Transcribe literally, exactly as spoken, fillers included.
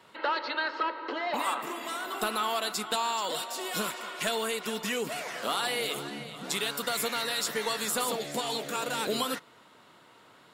Nessa porra. Tá na hora de dar aula. É o rei do drill. Aê, direto da Zona Leste, pegou a visão. São Paulo, caralho. O mano